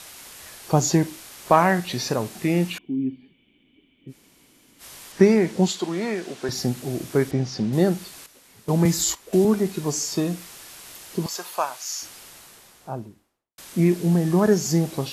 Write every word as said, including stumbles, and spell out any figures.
Fazer parte, ser autêntico, isso. Ter, construir o pertencimento é uma escolha que você, que você faz ali. E o melhor exemplo,